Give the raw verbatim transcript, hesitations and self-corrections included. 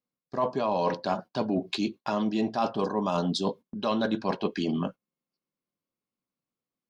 Proprio a Horta, Tabucchi ha ambientato il romanzo "Donna di Porto Pim".